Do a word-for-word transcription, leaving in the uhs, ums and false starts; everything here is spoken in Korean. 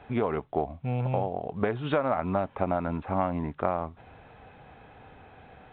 이게 어렵고 음. 어, 매수자는 안 나타나는 상황이니까